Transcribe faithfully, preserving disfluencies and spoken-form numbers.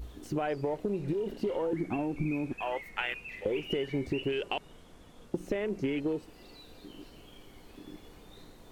zwei Wochen dürft ihr euch auch noch auf einen PlayStation-Titel aus San Diego